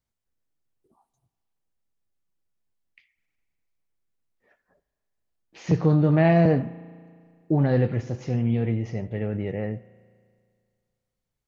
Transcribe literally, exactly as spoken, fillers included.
Secondo me una delle prestazioni migliori di sempre, devo dire.